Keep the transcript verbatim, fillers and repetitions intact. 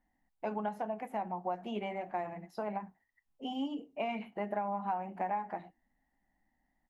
en una zona que se llama Guatire, de acá de Venezuela, y este, trabajaba en Caracas.